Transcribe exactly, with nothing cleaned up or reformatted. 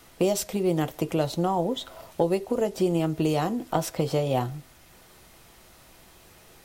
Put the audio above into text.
bé escrivint articles nous o bé corregint i ampliant els que ja hi ha.